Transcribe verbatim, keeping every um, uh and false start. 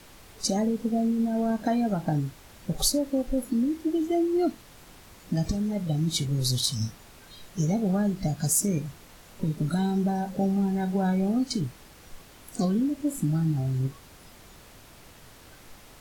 kyaleetera nnyina w'akayaba kano okusooka okwefumiitiriza ennyo nga tannaddamu kibuuzo kino. Era bwe waayita akaseera kwe kugamba omwana gwayo nti oli mutuufu mwana wange.